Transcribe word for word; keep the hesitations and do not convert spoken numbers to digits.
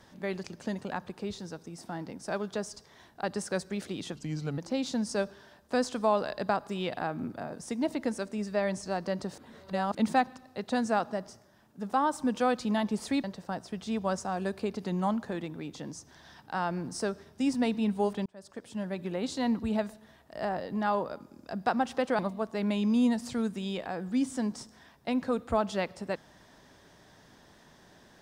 very little clinical applications of these findings. So I will just uh, discuss briefly each of these limitations. So first of all, about the um, uh, significance of these variants that are identified now. In fact, it turns out that the vast majority, ninety-three percent identified three G was are located in non-coding regions. Um, so these may be involved in transcriptional regulation, and we have uh, now a much better of what they may mean through the uh, recent ENCODE project that